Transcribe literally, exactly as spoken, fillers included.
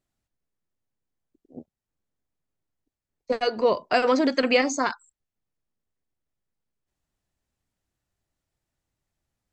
Jago, eh, maksudnya udah terbiasa.